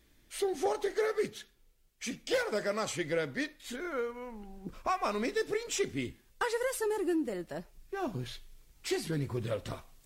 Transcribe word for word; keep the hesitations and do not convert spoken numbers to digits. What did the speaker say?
Sunt foarte grăbit. Și chiar dacă n-aș fi grăbit, am anumite principii. Aș vrea să merg în Delta. Ia uzi, ce-ți veni cu Delta?